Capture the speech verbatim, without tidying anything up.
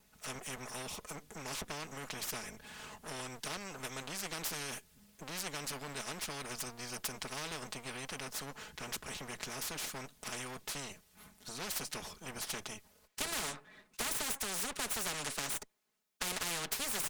ähm, eben auch ähm, machbar und möglich sein. Und dann, wenn man diese ganze diese ganze Runde anschaut, also diese Zentrale und die Geräte dazu, dann sprechen wir klassisch von IoT. So ist es doch, liebes Chatty. Genau, das hast du super zusammengefasst. Ein IoT-System